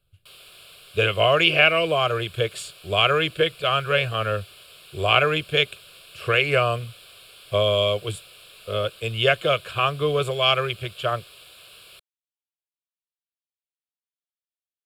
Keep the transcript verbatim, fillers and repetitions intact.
that have already had our lottery picks. Lottery picked Andre Hunter. Lottery pick Trae Young. Uh, was uh, Onyeka Okongwu was a lottery pick. John